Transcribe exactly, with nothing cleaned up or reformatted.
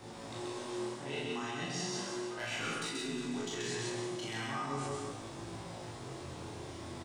right, minus pressure of two, which is gamma of